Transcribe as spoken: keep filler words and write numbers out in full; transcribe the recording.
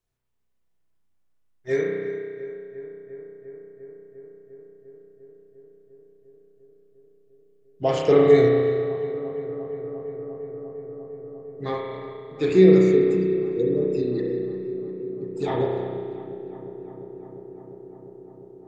ب عشرة آلاف جنيه. ما انت كده غفلتي، لان انت جبتي حاجات